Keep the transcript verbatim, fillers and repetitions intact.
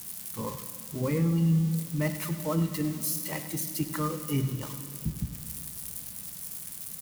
for Wyoming Metropolitan Statistical Area.